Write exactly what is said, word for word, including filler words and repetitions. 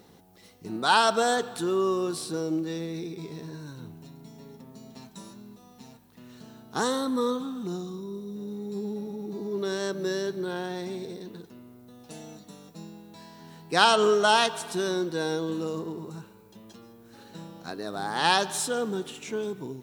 in my battle someday. I'm alone at midnight, got the lights turned down low. I never had so much trouble